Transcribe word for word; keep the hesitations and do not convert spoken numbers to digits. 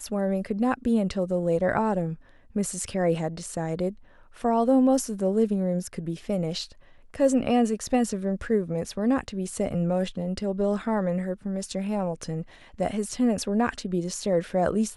Swarming could not be until the later autumn, Missus Carey had decided, for although most of the living rooms could be finished, Cousin Anne's expensive improvements were not to be set in motion until Bill Harmon heard from Mister Hamilton that his tenants were not to be disturbed for at least